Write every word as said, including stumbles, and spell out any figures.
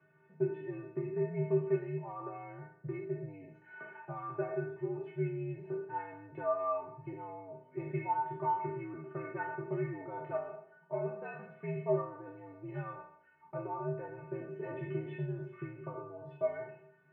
which is basically fulfilling all our basic needs. Uh, that is groceries, and uh, you know, if we want to contribute, for example, for a yoga class, all of that is free for our venues. We have a lot of benefits. Education is free for the most part.